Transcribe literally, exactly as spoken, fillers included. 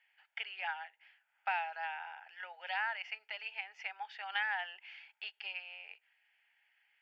criar para lograr esa inteligencia emocional y que